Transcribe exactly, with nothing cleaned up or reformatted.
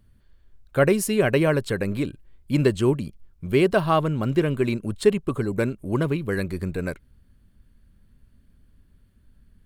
கடைசி அடையாளச் சடங்கில், இந்த ஜோடி வேத ஹாவன் மந்திரங்களின் உச்சரிப்புகளுடன் உணவை வழங்குகின்றனர்.